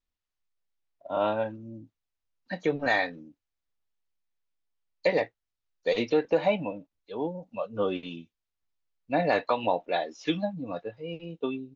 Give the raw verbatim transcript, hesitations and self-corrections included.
Ờ, nói chung là đấy là vậy, tôi tôi thấy mọi kiểu mọi người nói là con một là sướng lắm, nhưng mà tôi thấy tôi